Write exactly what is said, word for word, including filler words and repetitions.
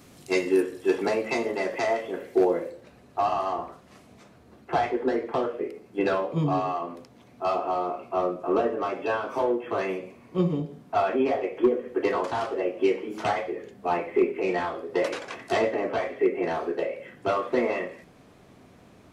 and just, just maintaining that passion for it. Uh, practice makes perfect, you know. Mm-hmm. um, uh, uh, a, a legend like John Coltrane, mm-hmm. uh, he had a gift, but then on top of that gift, he practiced like sixteen hours a day. I ain't saying practice sixteen hours a day, but I'm saying